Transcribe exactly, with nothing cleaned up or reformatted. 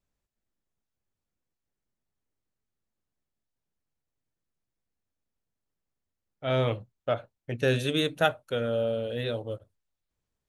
اه صح. انت الجي بي اي بتاعك آه ايه اخبار؟